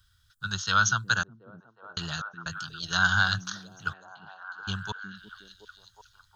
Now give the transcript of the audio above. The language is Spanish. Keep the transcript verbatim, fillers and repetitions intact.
donde se basan para la creatividad, los tiempos